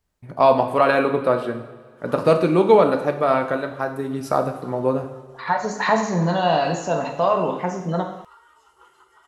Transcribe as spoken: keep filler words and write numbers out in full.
اه، محفور عليها اللوجو بتاع الجيم. انت اخترت اللوجو ولا تحب اكلم حد يجي يساعدك في الموضوع ده؟ حاسس حاسس ان انا لسه محتار، وحاسس ان انا